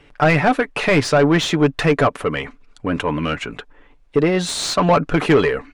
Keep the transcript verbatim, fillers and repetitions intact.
"I have a case I wish you would take up for me," went on the merchant. "It is somewhat peculiar.